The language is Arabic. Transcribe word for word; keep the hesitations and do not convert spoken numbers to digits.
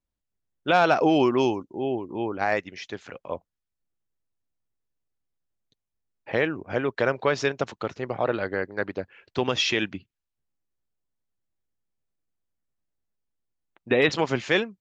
لا لا، قول قول قول قول عادي، مش تفرق، اه. حلو حلو الكلام، كويس ان انت فكرتني بحوار الاجنبي ده. توماس شيلبي. ده اسمه في الفيلم؟